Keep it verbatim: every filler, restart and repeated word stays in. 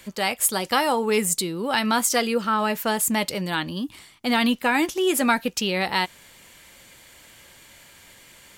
Text, like I always do, I must tell you how I first met Indrani. Indrani currently is a marketeer at